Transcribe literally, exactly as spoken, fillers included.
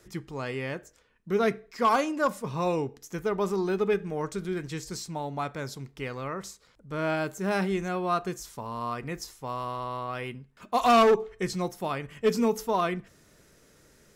to play it. But I kind of hoped that there was a little bit more to do than just a small map and some killers. But, uh, you know what? It's fine. It's fine. Uh-oh! It's not fine. It's not fine.